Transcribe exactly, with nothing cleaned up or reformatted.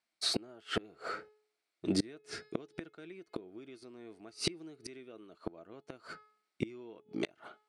с наших. Дед отпер калитку, вырезанную в массивных деревянных воротах, и обмер.